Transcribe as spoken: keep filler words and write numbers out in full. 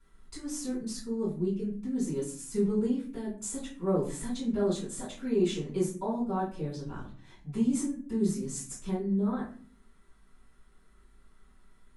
to a certain school of weak enthusiasts who believe that such growth, such embellishment, such creation is all God cares about. These enthusiasts cannot